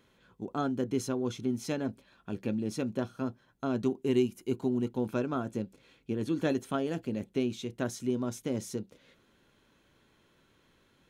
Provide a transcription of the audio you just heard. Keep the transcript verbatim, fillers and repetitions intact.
u għandha disa u għoxrin sena għalkemm l-isem tagħha għadu irid ikun ikkonfermat. Jirriżulta li tfajla kienet tgħix ta' Slima stess.